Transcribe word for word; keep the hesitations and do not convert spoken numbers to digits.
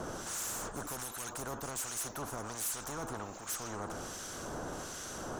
Y como cualquier otra solicitud administrativa tiene un curso y una...